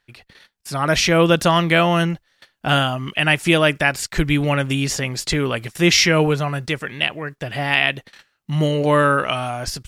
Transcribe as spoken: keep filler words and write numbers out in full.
It's not a show that's ongoing. Um, and I feel like that's could be one of these things too. Like if this show was on a different network that had more uh, sub-